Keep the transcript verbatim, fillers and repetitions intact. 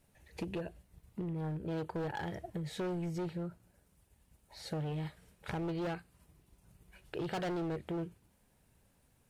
Tiga na ni kuya so easy ho. Sorry ya. Familia. Ikada ni metu.